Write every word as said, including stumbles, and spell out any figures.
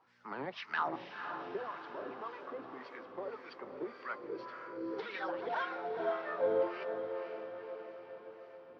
Marshmallow. Kellogg's Marshmallow Krispies is part of this complete breakfast.